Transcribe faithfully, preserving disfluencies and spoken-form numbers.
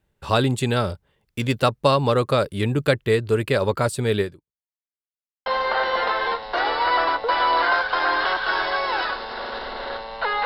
గాలించినా ఇది తప్ప మరొక ఎండుకట్టె దొరికే అవకాశమే లేదు.